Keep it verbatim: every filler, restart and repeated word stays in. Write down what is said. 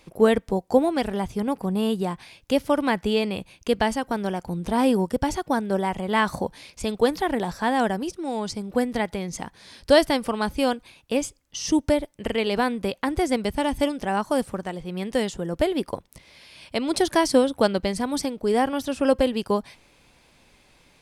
cuerpo, cómo me relaciono con ella, qué forma tiene, qué pasa cuando la contraigo, qué pasa cuando la relajo, ¿se encuentra relajada ahora mismo o se encuentra tensa? Toda esta información es súper relevante antes de empezar a hacer un trabajo de fortalecimiento de suelo pélvico. En muchos casos, cuando pensamos en cuidar nuestro suelo pélvico,